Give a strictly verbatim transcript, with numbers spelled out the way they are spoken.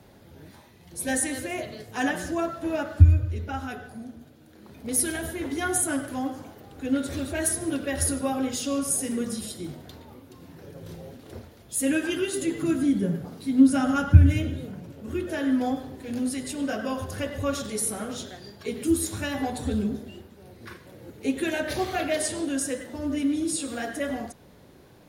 Cela s'est fait à la fois peu à peu et par à-coups, mais cela fait bien cinq ans que notre façon de percevoir les choses s'est modifiée. C'est le virus du Covid qui nous a rappelé brutalement que nous étions d'abord très proches des singes et tous frères entre nous, et que la propagation de cette pandémie sur la Terre entière